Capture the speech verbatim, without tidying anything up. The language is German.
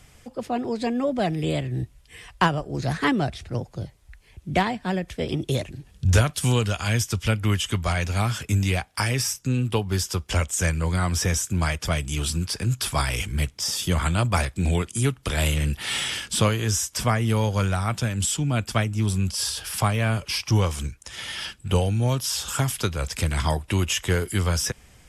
von unseren Nobern lernen, aber unsere Heimatsprache, die halten wir in Ehren. Das wurde eiste Platt durchgebeitrag in der eisten Dobiste Platz-Sendung am sechsten Mai zweitausendzwei mit Johanna Balkenhol und Breilen. So ist zwei Jahre later im Sommer zweitausendvier gestorben. Damals schaffte das keine Hauptdeutschke über